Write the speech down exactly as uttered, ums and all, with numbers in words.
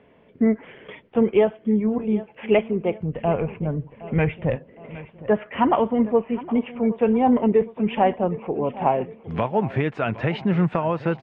zum ersten Juli flächendeckend eröffnen möchte. Das kann aus unserer Sicht nicht funktionieren und ist zum Scheitern verurteilt. Warum? Fehlt es an technischen Voraussetzungen?